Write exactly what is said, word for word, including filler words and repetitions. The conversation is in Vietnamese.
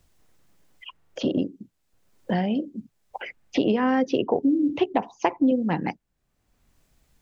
Chị đấy, chị chị cũng thích đọc sách nhưng mà lại